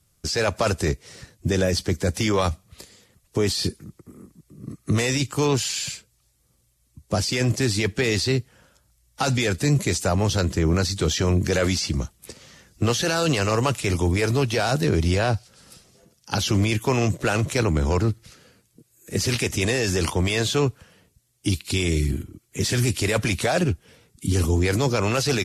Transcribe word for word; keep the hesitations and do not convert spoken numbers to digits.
tercera parte de la expectativa, pues médicos, pacientes y E P S advierten que estamos ante una situación gravísima. ¿No será, doña Norma, que el gobierno ya debería asumir con un plan que a lo mejor es el que tiene desde el comienzo y que es el que quiere aplicar? Y el gobierno ganó unas elecciones